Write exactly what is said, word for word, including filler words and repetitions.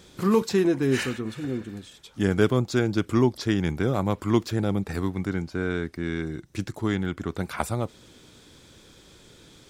블록체인에 대해서 좀 설명 좀 해주시죠. 예, 네 번째 이제 블록체인인데요. 아마 블록체인 하면 대부분들은 이제 그 비트코인을 비롯한 가상화